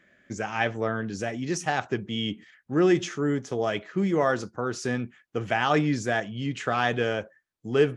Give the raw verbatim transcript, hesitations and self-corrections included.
that I've learned is that you just have to be really true to like who you are as a person, the values that you try to live